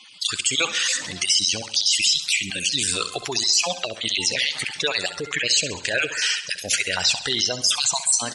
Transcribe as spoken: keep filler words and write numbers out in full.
structure, une décision qui suscite une vive opposition parmi les agriculteurs et la population locale. La Confédération paysanne soixante-cinq